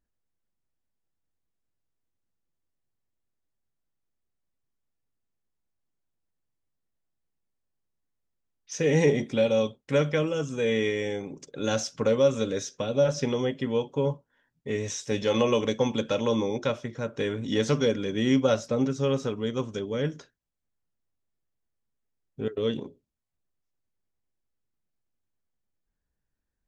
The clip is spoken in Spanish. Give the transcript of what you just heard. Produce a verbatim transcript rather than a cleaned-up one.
Sí, claro. Creo que hablas de las pruebas de la espada, si no me equivoco. Este, yo no logré completarlo nunca, fíjate. Y eso que le di bastantes horas al Breath of the Wild. Pero oye,